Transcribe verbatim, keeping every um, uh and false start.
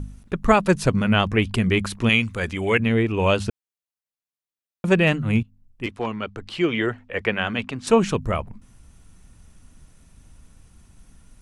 The profits of monopoly can be explained by the ordinary laws. Evidently, they form a peculiar economic and social problem.